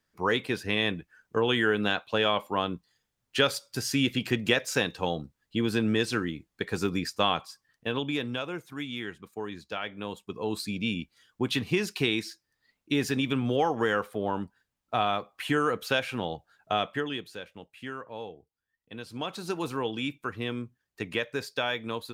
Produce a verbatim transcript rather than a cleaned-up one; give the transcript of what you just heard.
break his hand earlier in that playoff run just to see if he could get sent home. He was in misery because of these thoughts. And it'll be another three years before he's diagnosed with O C D, which in his case is an even more rare form, uh, pure obsessional, uh, purely obsessional, pure O. And as much as it was a relief for him to get this diagnosis